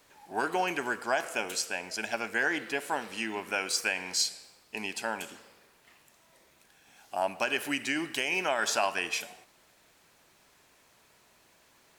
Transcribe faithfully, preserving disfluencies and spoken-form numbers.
we're going to regret those things and have a very different view of those things in eternity. Um, but if we do gain our salvation,